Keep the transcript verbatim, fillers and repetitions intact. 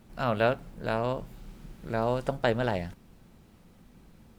อ้าวแล้วแล้วแล้วต้องไปเมื่อไหร่อ่ะ